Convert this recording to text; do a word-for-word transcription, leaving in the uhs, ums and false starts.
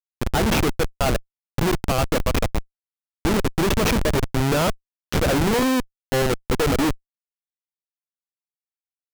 נראה לי שיותר קל, אני קראתי הבא שם. הנה, יש משהו באמונה שעלול, או אתם עלול,